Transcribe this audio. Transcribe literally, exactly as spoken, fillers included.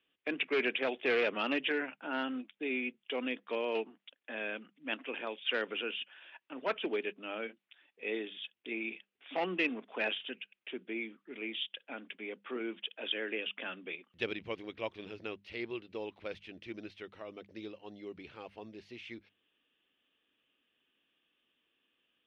integrated health area manager and the Donegal um, mental health services. And what's awaited now is the funding requested to be released and to be approved as early as can be. Deputy Padraig McLaughlin has now tabled a Dáil question to Minister Carl McNeill on your behalf on this issue.